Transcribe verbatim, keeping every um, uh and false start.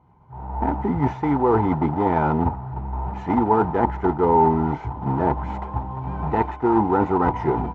After you see where he began, see where Dexter goes next. Dexter Resurrection.